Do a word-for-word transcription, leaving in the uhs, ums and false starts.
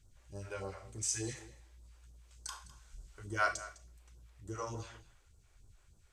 And uh, you can see we've got good old